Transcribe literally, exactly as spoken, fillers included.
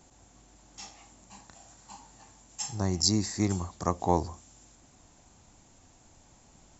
найди фильм прокол